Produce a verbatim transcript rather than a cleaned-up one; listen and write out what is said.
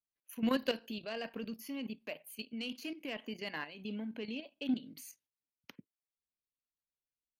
Fu molto attiva la produzione di pezzi nei centri artigianali di Montpellier e Nîmes.